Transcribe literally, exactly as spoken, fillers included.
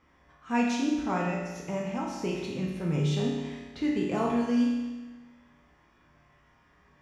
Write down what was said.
hygiene products and health safety information to the elderly,